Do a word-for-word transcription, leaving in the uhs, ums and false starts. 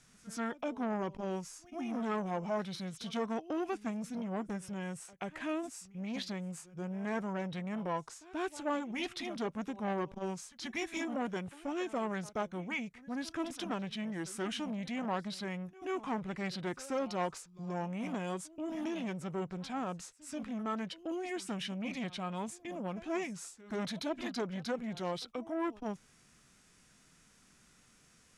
So, Agorables, we know how hard it is to juggle all the things in your business. Accounts, meetings, the never-ending inbox. That's why we've teamed up with Agorables to give you more than five hours back a week when it comes to managing your social media marketing. No complicated Excel docs, long emails, or millions of open tabs. Simply manage all your social media channels in one place. Go to w w w dot agorapulse